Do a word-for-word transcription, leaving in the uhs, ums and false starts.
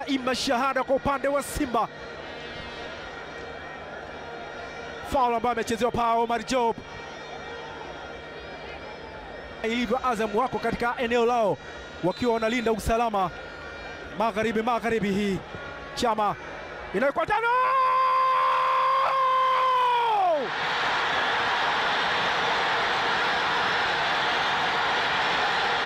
Ima shahada kwa upande wa Simba. Foul ambayo amechezewa pa Omar Job. Ilivyo Azam wako katika eneo lao wakiwa wanalinda usalama magharibi magharibi hii. Chama inayokuwa tano.